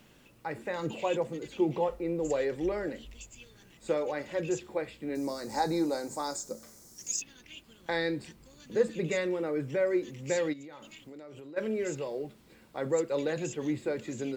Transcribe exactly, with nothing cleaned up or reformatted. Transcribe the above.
I found quite often that school got in the way of learning. So I had this question in mind, how do you learn faster? And this began when I was very, very young. When I was eleven years old, I wrote a letter to researchers in the